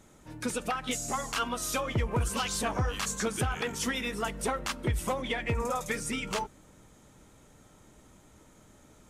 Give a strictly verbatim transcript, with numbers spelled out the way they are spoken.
Cause if I get burnt, I'ma show you what it's like to hurt. Cause I've been treated like dirt before ya, and love is evil.